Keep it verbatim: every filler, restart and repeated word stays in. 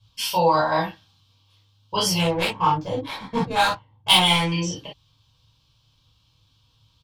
for was very haunted. Yeah. And